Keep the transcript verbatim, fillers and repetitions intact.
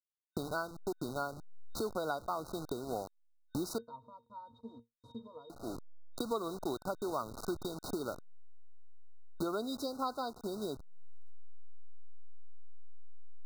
平安不平安，就回来报信给我。于是打发他去希伯来谷，希伯伦谷他就往次间去了。有人遇见他在田野